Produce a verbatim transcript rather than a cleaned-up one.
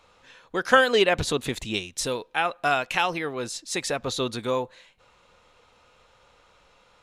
We're currently at episode fifty-eight. So uh, Cal here was six episodes ago.